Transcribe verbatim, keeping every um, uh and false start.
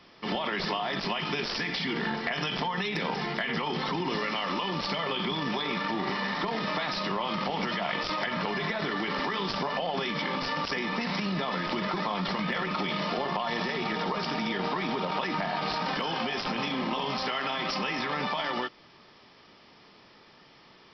Water slides like the six-shooter and the tornado, and go cooler in our Lone Star Lagoon wave pool. Go faster on Poltergeist and go together with thrills for all ages. Save fifteen dollars with coupons from Dairy Queen, or buy a day, get the rest of the year free with a play pass. Don't miss the new Lone Star Nights laser and fireworks.